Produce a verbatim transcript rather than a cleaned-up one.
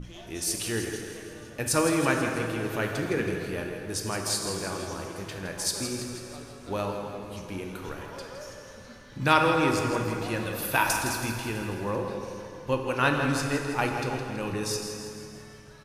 is security. And some of you might be thinking, if I do get a V P N, this might slow down my internet speed. Well, you'd be incorrect. Not only is NordVPN the fastest V P N in the world, but when I'm using it, I don't notice